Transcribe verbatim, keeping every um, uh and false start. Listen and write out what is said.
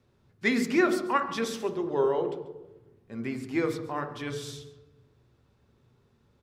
These gifts aren't just for the world, and these gifts aren't just